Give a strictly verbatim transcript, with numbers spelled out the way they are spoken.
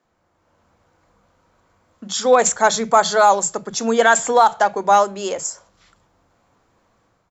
джой скажи пожалуйста почему ярослав такой балбес